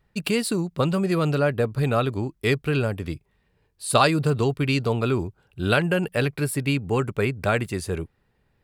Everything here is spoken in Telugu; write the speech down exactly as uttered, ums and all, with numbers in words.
ఈ కేసు పంతొమ్మిది వందల డబ్బై నాలుగు ఏప్రిల్ నాటిది, సాయుధ దోపిడీ దొంగలు లండన్ ఎలక్ట్రిసిటీ బోర్డుపై దాడి చేశారు.